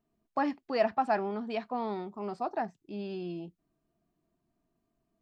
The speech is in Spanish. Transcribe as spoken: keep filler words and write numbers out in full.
pues pudieras pasar unos días con, con nosotras y,